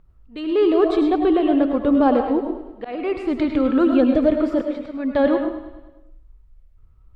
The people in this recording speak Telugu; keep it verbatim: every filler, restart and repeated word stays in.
ఢిల్లీలో చిన్నపిల్లలున్న కుటుంబాలకు గైడెడ్ సిటీ టూర్లు ఎంతవరకు సురక్షితమంటారు?